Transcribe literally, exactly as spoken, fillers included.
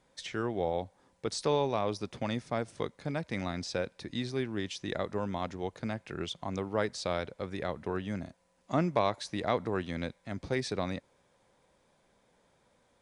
exterior wall, but still allows the twenty-five foot connecting line set to easily reach the outdoor module connectors on the right side of the outdoor unit. Unbox the outdoor unit and place it on the